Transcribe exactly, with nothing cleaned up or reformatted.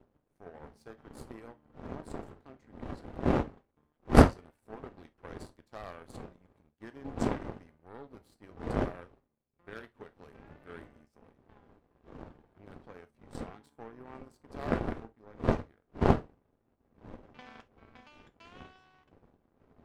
for sacred steel and also for country music. This is an affordably priced guitar so that you can get into the world of steel guitar very quickly and very easily. I'm going to play a few songs for you on this guitar, and I hope you like what you hear.